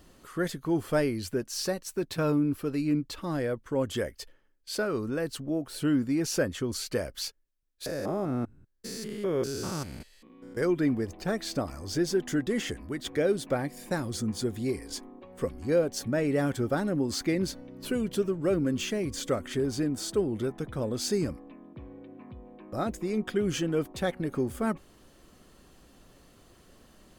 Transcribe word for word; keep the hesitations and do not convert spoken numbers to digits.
critical phase that sets the tone for the entire project. So let's walk through the essential steps. Building with textiles is a tradition which goes back thousands of years, from yurts made out of animal skins through to the Roman shade structures installed at the Colosseum. But the inclusion of technical fabric